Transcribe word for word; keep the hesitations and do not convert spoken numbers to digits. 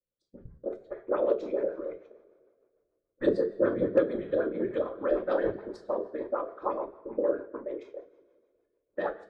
Technology Heritage. Visit w w w dot red diamonds consulting dot com for more information. That's